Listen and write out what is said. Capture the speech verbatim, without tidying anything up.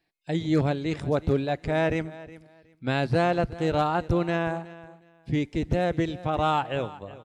أيها الإخوة الأكارم، ما زالت قراءتنا في كتاب الفرائض،